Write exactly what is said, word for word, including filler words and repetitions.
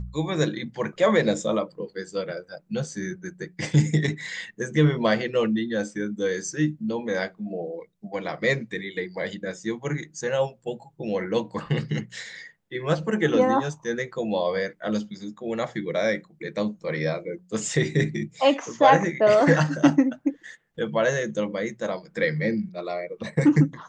¿Cómo es el- ¿Y por qué amenazó a la profesora? O sea, no sé, desde- es que me imagino a un niño haciendo eso y no me da como, como la mente ni la imaginación porque suena un poco como loco. Y más porque los Quiero, niños tienden como a ver a los profesores como una figura de completa autoridad, ¿no? Entonces, me parece exacto. que, me parece que te lo va a tremenda, la verdad.